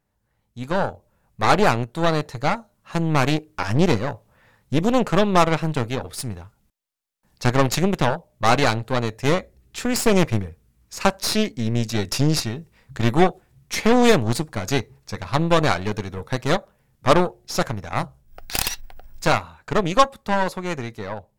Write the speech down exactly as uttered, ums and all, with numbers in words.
이거 마리 앙뚜아네트가 한 말이 아니래요. 이분은 그런 말을 한 적이 없습니다. 자, 그럼 지금부터 마리 앙뚜아네트의 출생의 비밀, 사치 이미지의 진실, 그리고 최후의 모습까지 제가 한 번에 알려드리도록 할게요. 바로 시작합니다. 자, 그럼 이것부터 소개해 드릴게요.